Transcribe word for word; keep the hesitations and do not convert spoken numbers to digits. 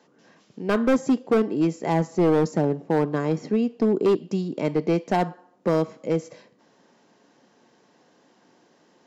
Number sequence is S zero seven four nine three two eight D and the date of birth is